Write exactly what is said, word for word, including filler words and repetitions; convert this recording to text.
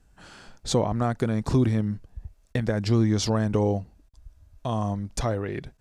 So I'm not going to include him in that Julius Randle um, tirade.